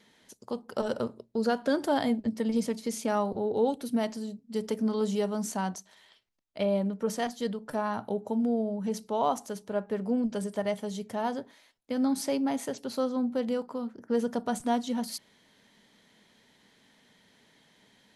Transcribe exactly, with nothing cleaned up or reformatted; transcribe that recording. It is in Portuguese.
co- ah, ah, usar tanto a inteligência artificial ou outros métodos de tecnologia avançados é, no processo de educar ou como respostas para perguntas e tarefas de casa, eu não sei mais se as pessoas vão perder o co- talvez a capacidade de raciocínio.